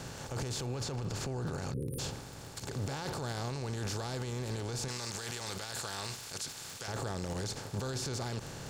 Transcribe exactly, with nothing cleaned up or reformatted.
Okay, so what's up with the foreground? Background, when you're driving and you're listening on the radio in the background, that's background noise, versus I'm